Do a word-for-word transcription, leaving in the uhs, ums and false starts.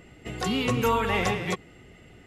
तीन डोळे